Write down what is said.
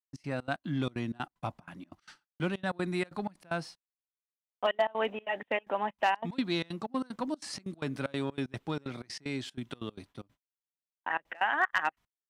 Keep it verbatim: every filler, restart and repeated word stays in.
licenciada Lorena Papaño. Lorena, buen día, ¿cómo estás? Hola, buen día, Axel, ¿cómo estás? Muy bien, ¿cómo, cómo se encuentra hoy después del receso y todo esto? Acá, a